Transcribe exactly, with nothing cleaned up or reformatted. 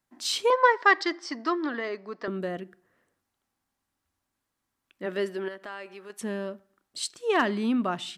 Ce mai faceți, domnule Gutenberg?" Vezi dumneata, Ghivuță, știa limba și